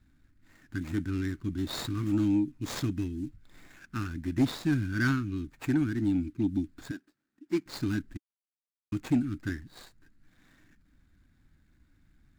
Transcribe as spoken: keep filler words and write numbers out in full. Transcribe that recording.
takže byl jakoby slavnou osobou. A když se hrál v činoherním klubu před x lety Zločin a trest,